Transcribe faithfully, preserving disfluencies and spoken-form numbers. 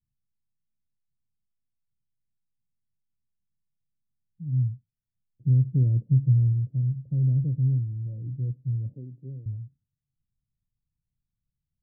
嗯，比如说我还挺喜欢他，他有两首很有名的，一个是那个《Hey Jude》嘛，